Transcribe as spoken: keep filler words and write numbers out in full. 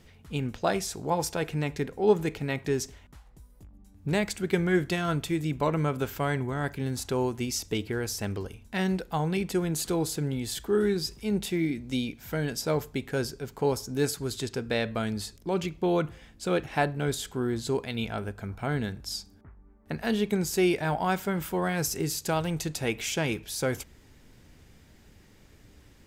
in place whilst I connected all of the connectors. Next, we can move down to the bottom of the phone where I can install the speaker assembly. And I'll need to install some new screws into the phone itself because, of course, this was just a bare bones logic board, so it had no screws or any other components. And as you can see, our iPhone four S is starting to take shape. So